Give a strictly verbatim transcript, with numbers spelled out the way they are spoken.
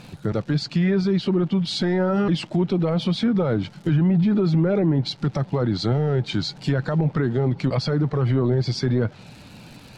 da pesquisa e, sobretudo, sem a escuta da sociedade. Veja, medidas meramente espetacularizantes que acabam pregando que a saída para a violência seria